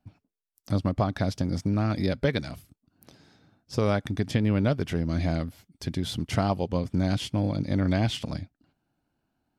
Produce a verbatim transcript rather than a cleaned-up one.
as my podcasting is not yet big enough so that I can continue another dream I have to do some travel, both national and internationally.